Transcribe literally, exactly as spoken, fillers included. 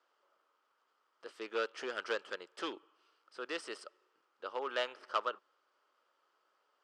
the figure three hundred twenty-two. So this is the whole length covered